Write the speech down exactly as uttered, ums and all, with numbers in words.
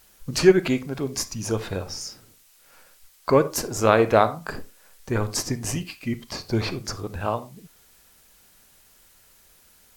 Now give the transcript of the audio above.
Und hier begegnet uns dieser Vers. Gott sei Dank, der uns den Sieg gibt durch unseren Herrn